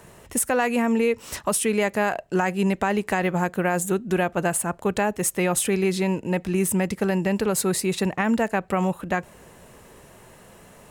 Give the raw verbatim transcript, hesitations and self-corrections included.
त्यसका लागि हामीले अस्ट्रेलियाका लागि नेपाली कार्यवाहक राजदूत दुरापदा सापकोटा, त्यस्तै Australian Nepalese medical end dental association एम्डाका प्रमुख डाक्टर